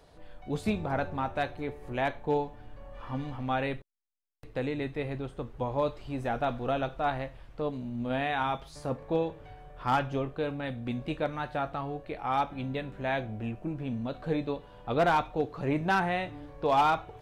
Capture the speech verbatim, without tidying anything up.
उसी भारत माता के फ्लैग को हम हमारे तले लेते हैं दोस्तों, बहुत ही ज़्यादा बुरा लगता है। तो मैं आप सबको हाथ जोड़कर मैं विनती करना चाहता हूं कि आप इंडियन फ्लैग बिल्कुल भी मत खरीदो। अगर आपको खरीदना है तो आप